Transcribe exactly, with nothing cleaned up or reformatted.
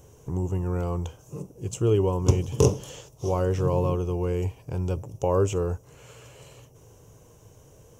moving around. It's really well made. The wires are all out of the way, and the bars are